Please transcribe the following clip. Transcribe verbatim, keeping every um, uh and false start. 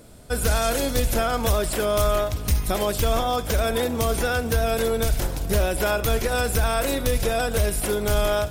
ضرب تماشا تماشا کنین مازن درونه گذر به گذری به گلستونه